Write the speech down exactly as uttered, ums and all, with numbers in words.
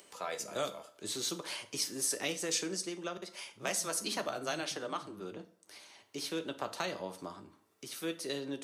Preis einfach. Ja, es ist super. Ich, es ist eigentlich ein sehr schönes Leben, glaube ich. Weißt du, was ich aber an seiner Stelle machen würde? Ich würde eine Partei aufmachen. Ich würde äh, eine